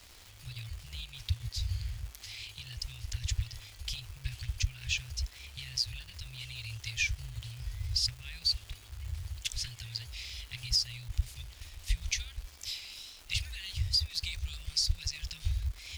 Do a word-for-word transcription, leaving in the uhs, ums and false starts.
vagy a némítót, illetve a touchpad ki-bekapcsolását jelző ledet, amilyen érintés módon szabályozható. Szerintem ez egy egészen jó pofa feature. És mivel egy szűz gépről van szó, ezért a